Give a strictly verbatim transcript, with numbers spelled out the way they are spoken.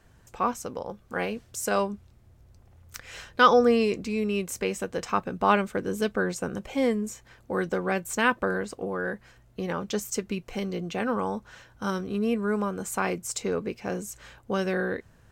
possible, right? So not only do you need space at the top and bottom for the zippers and the pins or the red snappers, or, you know, just to be pinned in general, um, you need room on the sides too, because whether